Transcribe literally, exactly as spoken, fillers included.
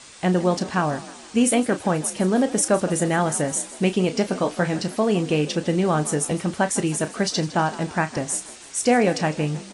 and the will to power. These anchor points can limit the scope of his analysis, making it difficult for him to fully engage with the nuances and complexities of Christian thought and practice. Stereotyping.